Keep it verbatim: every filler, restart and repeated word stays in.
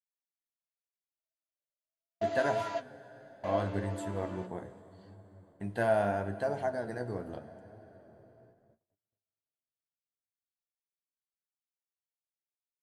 بتتابع؟ اه البرنس برضه كويس. انت بتتابع حاجة أجنبي ولا لأ؟